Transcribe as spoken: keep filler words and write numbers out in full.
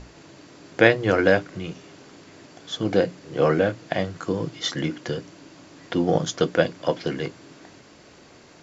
Bend your left knee so that your left ankle is lifted towards the back of the leg.